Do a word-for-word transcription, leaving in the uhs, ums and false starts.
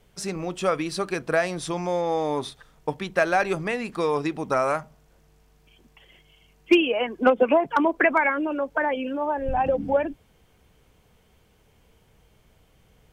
Sin mucho aviso, que trae insumos hospitalarios médicos, diputada. Sí, eh, nosotros estamos preparándonos para irnos al aeropuerto